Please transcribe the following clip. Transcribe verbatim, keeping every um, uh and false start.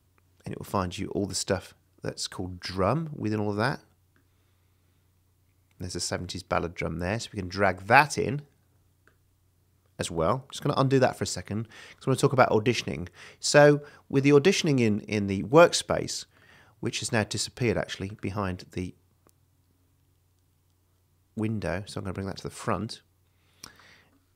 and it will find you all the stuff that's called drum within all of that. There's a seventies ballad drum there, so we can drag that in as well. Just going to undo that for a second because I want to talk about auditioning. So with the auditioning in, in the workspace, which has now disappeared actually behind the window, so I'm going to bring that to the front.